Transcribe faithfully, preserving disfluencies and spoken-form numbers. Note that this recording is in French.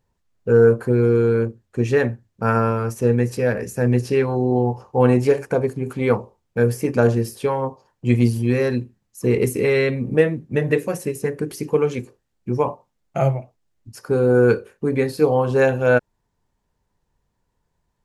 euh, que, que j'aime. Ben, c'est un métier, c'est un métier où on est direct avec le client, mais aussi de la gestion, du visuel. C'est, et c'est- et même, même des fois, c'est, c'est un peu psychologique, tu vois. Ah bon. Parce que, oui, bien sûr, on gère.